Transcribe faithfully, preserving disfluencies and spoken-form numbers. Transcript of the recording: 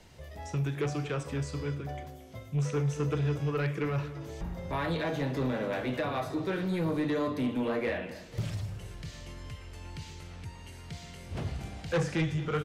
jsem teďka součástí es bé, tak musím se držet modré krve. Páni a gentlemanové, vítám vás u prvního video týdnu legend. S K T proti